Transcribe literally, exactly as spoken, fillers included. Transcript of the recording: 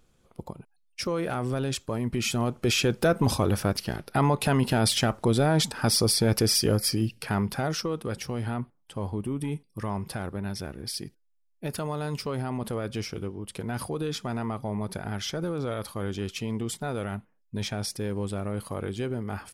بکنه. چوی اولش با این پیشنهاد به شدت مخالفت کرد، اما کمی که از چپ گذشت حساسیت سیاسی کمتر شد و چوی هم تا حدودی رامتر به نظر رسید. احتمالاً چوی هم متوجه شده بود که نه خودش و نه مقامات ارشد وزارت خارجه چین دوست ندارن نشست وزرای خارجه به محو